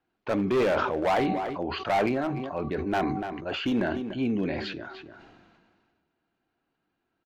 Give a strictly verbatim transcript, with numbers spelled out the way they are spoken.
També a Hawaii, Austràlia, el Vietnam, la Xina i Indonèsia.